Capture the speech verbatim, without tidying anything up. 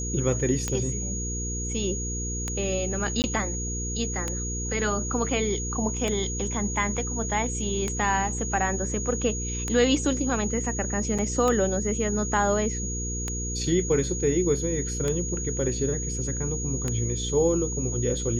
El baterista, sí. Ese, sí, eh, no me- Ethan, Ethan, pero como que el, como que el, el cantante como tal sí está separándose porque lo he visto últimamente sacar canciones solo, no sé si has notado eso. Sí, por eso te digo, es medio extraño porque pareciera que está sacando como canciones solo, como ya de solista.